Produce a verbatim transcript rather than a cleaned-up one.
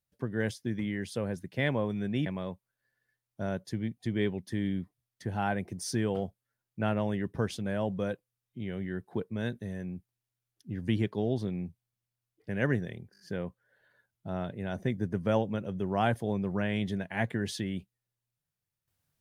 progressed through the years, so has the camo and the knee camo uh, to be to be able to to hide and conceal not only your personnel but you know your equipment and your vehicles and and everything. So uh, you know I think the development of the rifle and the range and the accuracy